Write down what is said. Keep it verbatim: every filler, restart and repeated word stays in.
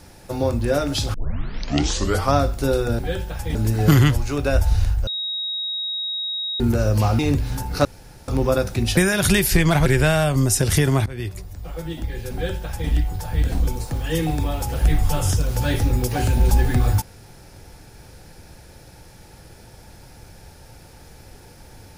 مونديال مش التصريحات اللي موجودة المعلمين مباراة كنشاسا. إذا الخليفي مرحبا رضا، مساء الخير، مرحبا بك. مرحبا بك جمال، تحية ليك وتحية لكل المستمعين وترحيب خاص بضيفنا المباشر نبيل معك.